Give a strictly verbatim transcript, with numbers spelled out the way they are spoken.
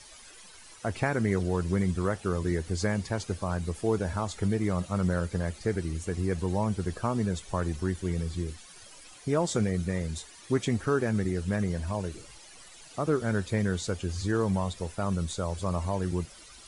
Academy Award-winning director Elia Kazan testified before the House Committee on Un-American Activities that he had belonged to the Communist Party briefly in his youth. He also named names, which incurred enmity of many in Hollywood. Other entertainers such as Zero Mostel found themselves on a Hollywood